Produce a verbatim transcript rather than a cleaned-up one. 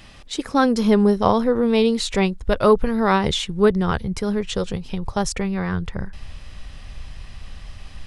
She clung to him with all her remaining strength, but open her eyes she would not until her children came clustering around her.